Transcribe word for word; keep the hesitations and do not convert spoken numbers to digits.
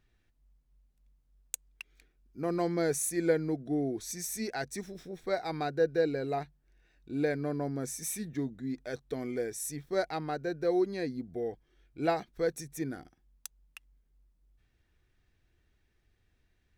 Nɔnɔme si le nogo sisi atiƒuƒu ƒe amadede le la, le nɔnɔme sisi dzogoe etɔ̃ le si ƒe amadedewo nye yibɔ la ƒe titina.